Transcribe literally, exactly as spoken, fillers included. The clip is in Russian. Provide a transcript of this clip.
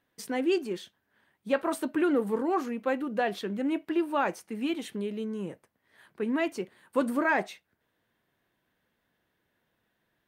ясновидишь, я просто плюну в рожу и пойду дальше. Да мне плевать, ты веришь мне или нет. Понимаете? Вот врач